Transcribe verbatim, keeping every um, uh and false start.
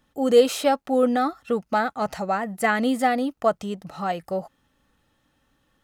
उद्देश्यपूर्ण रूपमा अथवा जानी जानी पतित भएको।